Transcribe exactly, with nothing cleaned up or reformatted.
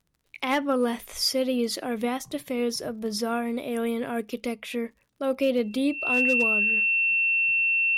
Aboleth cities are vast affairs of bizarre and alien architecture, located deep underwater.